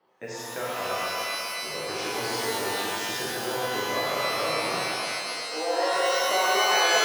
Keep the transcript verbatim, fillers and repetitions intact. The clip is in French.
S K A. Ouais, je sais pas si c'est si c'est très bien en tout cas.